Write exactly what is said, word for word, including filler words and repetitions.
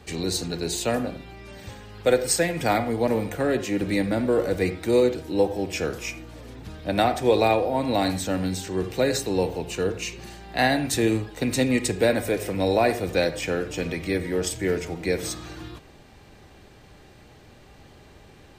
you listen to this sermon. But at the same time, we want to encourage you to be a member of a good local church and not to allow online sermons to replace the local church, and to continue to benefit from the life of that church and to give your spiritual gifts